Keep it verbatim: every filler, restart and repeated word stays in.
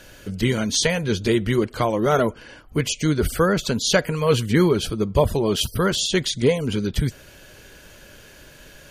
of Deion Sanders' debut at Colorado, which drew the first and second most viewers for the Buffalo's first six games of the two